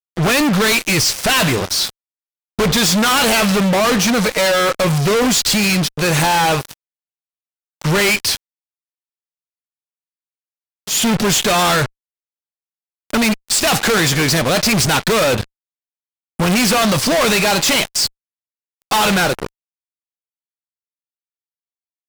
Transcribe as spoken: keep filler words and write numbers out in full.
when great, is fabulous, but does not have the margin of error of those teams that have great superstar. I mean, Steph Curry's a good example. That team's not good. When he's on the floor, they got a chance. Automatically.